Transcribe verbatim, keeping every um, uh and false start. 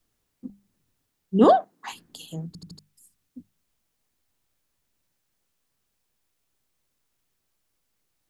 ¿No? Ay, qué.